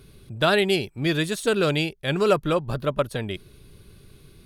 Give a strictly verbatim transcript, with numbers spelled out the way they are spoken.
దానిని మీ రిజిస్టర్లోని ఎన్వలప్లో భద్రపరచండి.